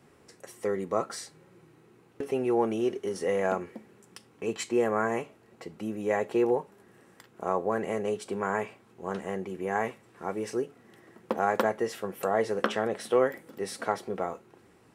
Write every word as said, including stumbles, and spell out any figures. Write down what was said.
thirty bucks. The thing you will need is a um, H D M I to D V I cable. Uh, one end H D M I, one end D V I, obviously. Uh, I got this from Fry's Electronics Store. This cost me about